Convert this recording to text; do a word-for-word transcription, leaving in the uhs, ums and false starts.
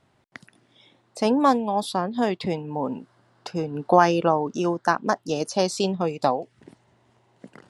請問我想去屯門屯貴路要搭乜嘢車先去到